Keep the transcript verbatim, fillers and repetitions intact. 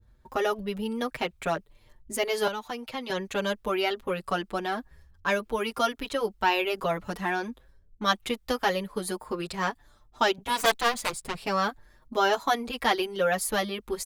সকলক বিভিন্ন ক্ষেত্ৰত যেনে জনসংখ্যা নিয়ন্ত্ৰণত পৰিয়াল পৰিকল্পনা আৰু পৰিকল্পিত উপায়েৰে গৰ্ভধাৰণ, মাতৃত্বকালীন সুযোগ সুবিধা, সদ্যজাতৰ স্বাস্থ্যসেৱা, বয়ঃসন্ধিকালীন ল'ৰা ছোৱালীৰ পুষ্টি